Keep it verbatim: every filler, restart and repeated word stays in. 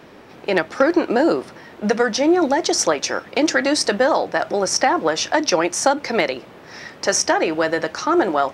In a prudent move, the Virginia legislature introduced a bill that will establish a joint subcommittee to study whether the Commonwealth